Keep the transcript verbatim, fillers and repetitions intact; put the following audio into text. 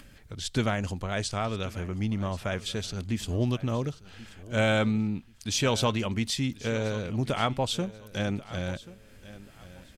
Dat is te weinig om Parijs te halen. Daarvoor hebben we minimaal vijfenzestig, het liefst honderd nodig. Um, de Shell zal die ambitie uh, moeten aanpassen. En uh,